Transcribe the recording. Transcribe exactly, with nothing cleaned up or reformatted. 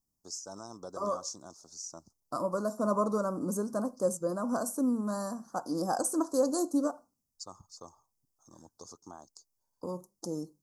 في السنة بدل مية اه وعشرين ألف في السنة. اه بقول لك، فانا برضو انا ما زلت انا الكسبانه، وهقسم آه، ح- يعني هقسم احتياجاتي بقى. صح صح، أنا متفق معاك. اوكي.